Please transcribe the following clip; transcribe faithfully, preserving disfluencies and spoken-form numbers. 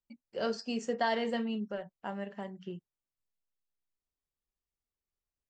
उसकी सितारे जमीन पर, आमिर खान की।